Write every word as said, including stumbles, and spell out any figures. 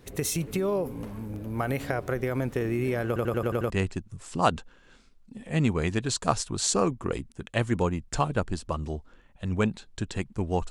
Este sitio maneja prácticamente, diría, lo, lo, lo, lo, lo. Dated the flood. Anyway, the disgust was so great that everybody tied up his bundle and went to take the water.